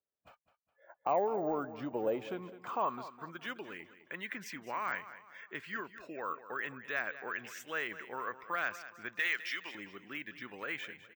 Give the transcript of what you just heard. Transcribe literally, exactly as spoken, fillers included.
Our word jubilation comes from the Jubilee, and you can see why. If you are poor or in debt or enslaved or oppressed, the day of Jubilee would lead to jubilation.